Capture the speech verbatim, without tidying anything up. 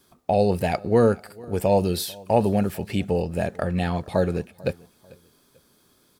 all of that work with all those, all the wonderful people that are now a part of the, the